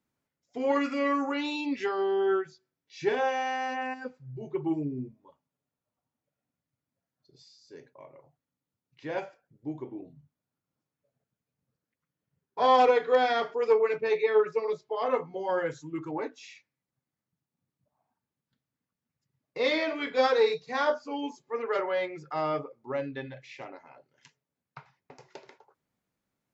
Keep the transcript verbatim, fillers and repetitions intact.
For the Rangers, Jeff Beukeboom. It's a sick auto. Jeff Beukeboom. Autograph for the Winnipeg, Arizona spot of Morris Lukowicz. And we've got a capsules for the Red Wings of Brendan Shanahan.